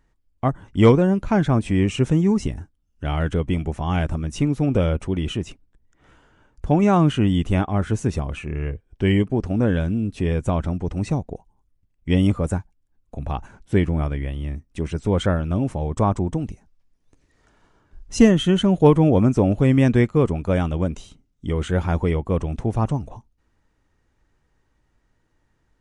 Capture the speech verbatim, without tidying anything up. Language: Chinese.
而有的人看上去十分悠闲，然而这并不妨碍他们轻松地处理事情。同样是一天二十四小时，对于不同的人却造成不同效果，原因何在？恐怕最重要的原因就是做事儿能否抓住重点。现实生活中，我们总会面对各种各样的问题，有时还会有各种突发状况。